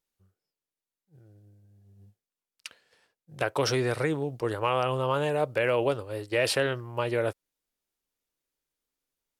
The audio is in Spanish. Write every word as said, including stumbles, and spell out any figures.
de acoso y derribo, por llamarlo de alguna manera, pero bueno, ya es el mayor